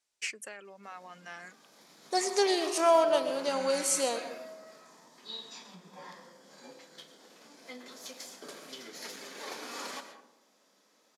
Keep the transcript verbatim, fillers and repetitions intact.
是在罗马往南。但是这里就让我感觉有点危险。